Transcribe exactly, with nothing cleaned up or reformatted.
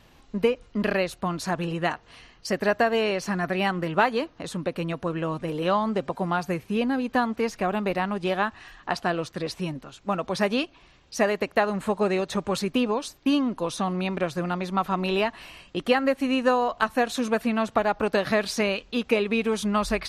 de responsabilidad. Se trata de San Adrián del Valle, es un pequeño pueblo de León de poco más de cien habitantes que ahora en verano llega hasta los trescientos. Bueno, pues allí se ha detectado un foco de ocho positivos, cinco son miembros de una misma familia y ¿qué han decidido hacer sus vecinos para protegerse y que el virus no se extienda?